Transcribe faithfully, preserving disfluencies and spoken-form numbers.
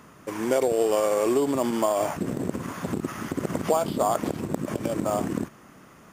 metal uh, aluminum uh, flash socks, and then uh,